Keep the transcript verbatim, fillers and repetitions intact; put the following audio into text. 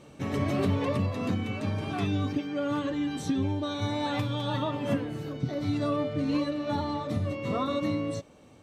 You can run into my arms. It's okay, don't be alone.